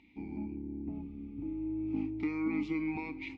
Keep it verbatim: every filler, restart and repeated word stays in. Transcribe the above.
There isn't much